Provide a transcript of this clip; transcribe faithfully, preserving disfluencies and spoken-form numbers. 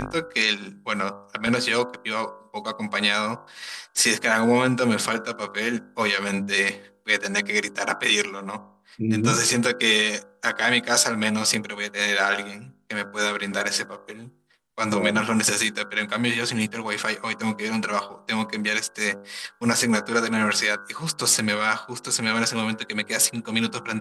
siento que, el, bueno, al menos yo que vivo un poco acompañado, si es que en algún momento me falta papel, obviamente voy a tener que gritar a pedirlo, ¿no? Ujú. Entonces siento que acá en mi casa al menos siempre voy a tener a alguien que me pueda brindar ese papel cuando menos Claro. lo necesite, pero en cambio yo si necesito el wifi, hoy tengo que ir a un trabajo, tengo que enviar este, una asignatura de la universidad y justo se me va, justo se me va en ese momento que me queda cinco minutos para